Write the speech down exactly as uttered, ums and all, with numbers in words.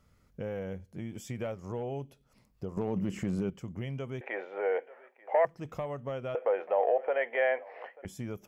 Uh, you see that road, the road which is uh, to Grindavik is uh, partly covered by that, but is now open again. You see the